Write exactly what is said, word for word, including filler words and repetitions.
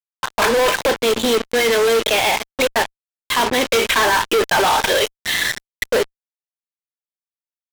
ขอโทษคนในทีมด้วยนะเว้ยแกที่แบบทำให้เป็นภาระอยู่ตลอดเลย